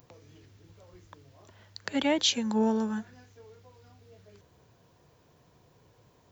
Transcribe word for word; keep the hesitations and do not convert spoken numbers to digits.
горячие головы